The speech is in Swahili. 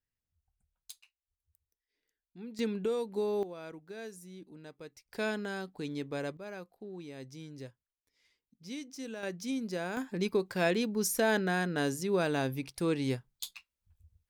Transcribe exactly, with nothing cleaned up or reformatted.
Mji mdogo wa Rugazi unapatikana kwenye barabara kuu ya Jinja. Jiji la Jinja liko karibu sana na ziwa la Victoria.